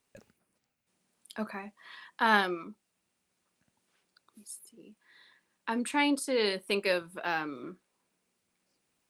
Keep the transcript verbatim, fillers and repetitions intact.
Okay. Um, let me see. I'm trying to think of um,